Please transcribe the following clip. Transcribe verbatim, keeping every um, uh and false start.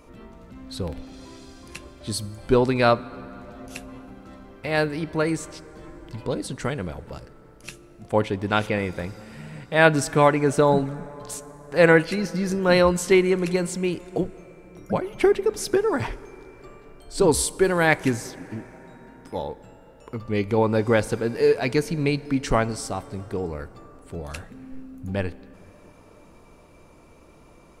So, just building up. And he plays, he plays a trainer mail, but unfortunately did not get anything. And I'm discarding his own energies, using my own stadium against me. Oh, why are you charging up Spinarak? So Spinarak is, well, may go on the aggressive, and I guess he may be trying to soften Golurk for meta